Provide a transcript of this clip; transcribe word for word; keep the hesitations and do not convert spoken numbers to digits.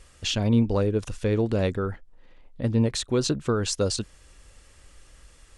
the shining blade of the fatal dagger, and an exquisite verse thus